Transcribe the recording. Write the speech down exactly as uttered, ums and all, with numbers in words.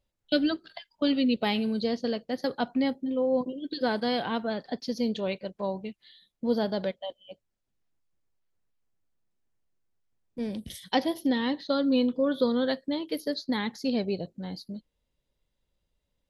सब लोग पता है, खोल भी नहीं पाएंगे, मुझे ऐसा लगता है सब अपने अपने लोग होंगे ना, तो ज्यादा आप अच्छे से एंजॉय कर पाओगे। वो ज्यादा बेटर है। हम्म। अच्छा, स्नैक्स और मेन कोर्स दोनों रखना है कि सिर्फ स्नैक्स ही हैवी रखना है इसमें?